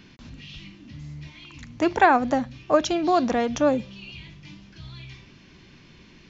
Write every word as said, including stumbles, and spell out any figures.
ты правда очень бодрая джой